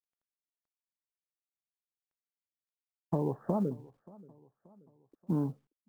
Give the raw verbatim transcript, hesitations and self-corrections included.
هو فعلا. مم.